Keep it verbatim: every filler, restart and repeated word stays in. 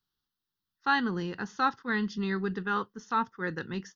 Finally, a software engineer would develop the software that makes